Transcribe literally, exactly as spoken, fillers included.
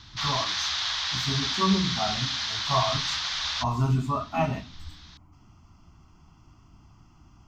Gorge is a Victorian gully, the gorge of the River Arun.